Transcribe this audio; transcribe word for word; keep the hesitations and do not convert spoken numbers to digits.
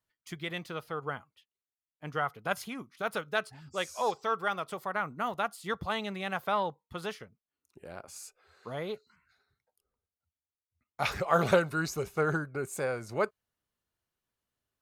to get into the third round and drafted. That's huge. That's a that's yes. like, oh, third round, that's so far down. No, that's you're playing in the N F L position. Yes. Right? Arlen Bruce the third says, what